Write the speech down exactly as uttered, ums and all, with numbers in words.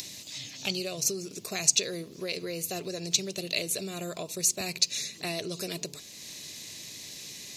And you'd also question or raise that within the chamber that it is a matter of respect, uh, looking at the